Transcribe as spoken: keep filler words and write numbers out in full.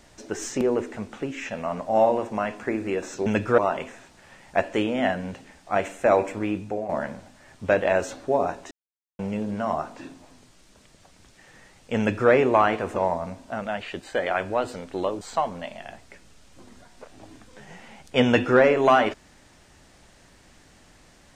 the seal of completion on all of my previous life. At the end, I felt reborn, but as what I knew not. In the gray light of dawn, and I should say I wasn't low-somniac. In the gray light